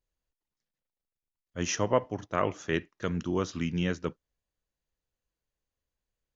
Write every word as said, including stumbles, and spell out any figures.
Això va portar al fet que ambdues línies de